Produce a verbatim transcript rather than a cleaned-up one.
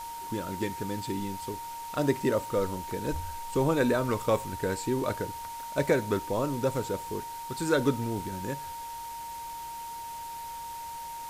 ويعني الجين كمان جايين. سو عندي كتير افكار هون كانت. سو هون اللي عمله خاف من كاشي واكل اكلت بالبان ودفع شفور which is a good move يعني.